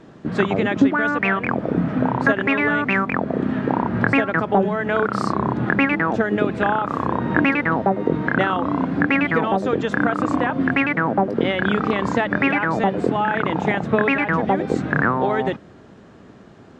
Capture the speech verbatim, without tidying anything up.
So you can actually press a button, set a new length, set a couple more notes, turn notes off. Now, you can also just press a step, and you can set the accent, slide, and transpose attributes, or the